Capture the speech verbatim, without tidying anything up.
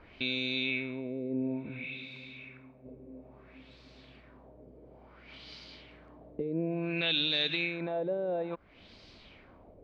إن الذين لا